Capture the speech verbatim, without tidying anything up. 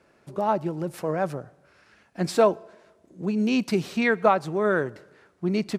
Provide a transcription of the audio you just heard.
God, you'll live forever. And so we need to hear God's word. We need to